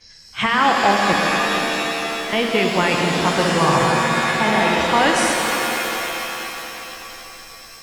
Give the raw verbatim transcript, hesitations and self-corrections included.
How often made their way in public life? Are they close